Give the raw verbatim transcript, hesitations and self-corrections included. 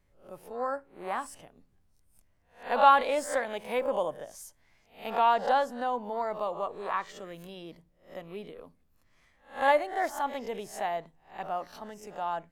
before we ask him. Now, God is certainly capable of this, and God does know more about what we actually need than we do. But I think there's something to be said about coming to God